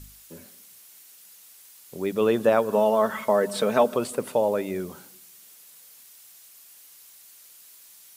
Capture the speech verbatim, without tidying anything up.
We believe that with all our hearts, so help us to follow you.